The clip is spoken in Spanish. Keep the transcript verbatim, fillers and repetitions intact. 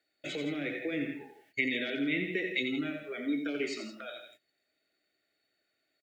forma de cuenco, generalmente en una ramita horizontal.